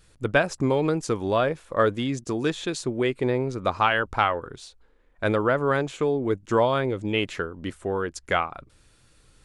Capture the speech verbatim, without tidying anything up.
The best moments of life are these delicious awakenings of the higher powers, and the reverential withdrawing of nature before its God.